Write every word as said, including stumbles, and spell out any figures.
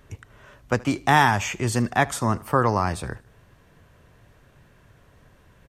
but the ash is an excellent fertilizer.